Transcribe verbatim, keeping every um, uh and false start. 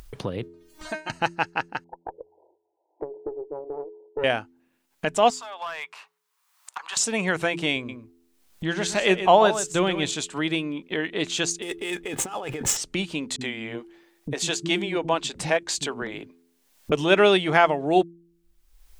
played. Yeah. It's also like, I'm just sitting here thinking, you're just, it, it, all, all it's, it's doing, doing is just reading, it's just, it, it, it's not like it's speaking to you. It's just giving you a bunch of text to read. But literally you have a rule